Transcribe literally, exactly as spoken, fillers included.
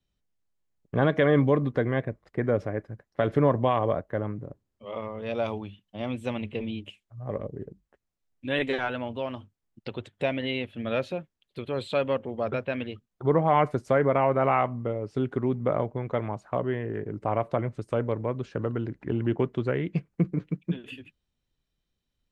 انا كمان برضو التجميع كانت كده ساعتها، كانت في ألفين وأربعة بقى الكلام ده. اه يا لهوي، ايام الزمن الجميل. يا نهار أبيض. نرجع على موضوعنا. انت كنت بتعمل ايه في المدرسة؟ كنت بتروح السايبر وبعدها تعمل ايه؟ بروح اقعد في السايبر، اقعد العب سلك رود بقى وكونكر مع اصحابي اللي اتعرفت عليهم في السايبر، برضو الشباب اللي, اللي بيكتوا زيي.